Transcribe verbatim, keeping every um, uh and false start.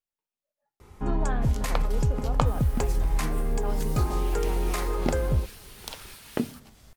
เมื่อวานฉันรู้สึกว่าปลอดภัยแล้ว ตอนนี้ฉันสบายใจแล้ว